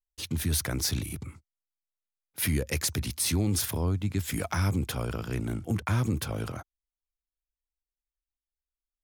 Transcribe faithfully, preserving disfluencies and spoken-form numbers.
fürs ganze Leben. Für Expeditionsfreudige, für Abenteurerinnen und Abenteurer.